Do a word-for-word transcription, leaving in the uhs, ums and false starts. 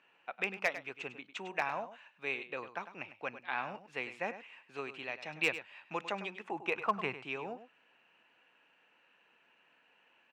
Bên cạnh việc chuẩn bị chu đáo về đầu tóc này, quần áo, giày dép, rồi thì là trang điểm, một trong những cái phụ kiện không thể thiếu